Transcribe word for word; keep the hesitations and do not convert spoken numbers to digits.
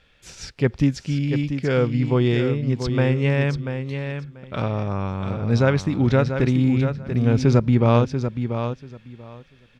skeptický, skeptický k vývoji, vývoji nicméně, nicméně uh, nezávislý úřad, který, úřad, který se zabýval, se zabýval, se zabýval